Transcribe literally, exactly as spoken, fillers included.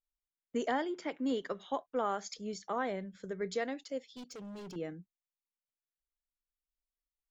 The early technique of hot blast used iron for the regenerative heating medium.